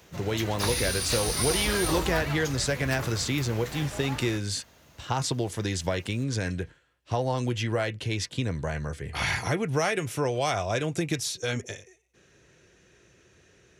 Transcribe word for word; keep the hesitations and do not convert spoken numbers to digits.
the way you want to look at it. So what do you look at here in the second half of the season? What do you think is possible for these Vikings, and how long would you ride Case Keenum, Brian Murphy? I would ride him for a while. I don't think it's um,